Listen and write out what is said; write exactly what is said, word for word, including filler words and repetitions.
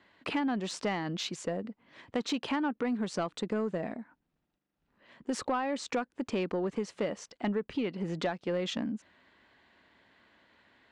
can understand, she said, that she cannot bring herself to go there. The squire struck the table with his fist and repeated his ejaculations.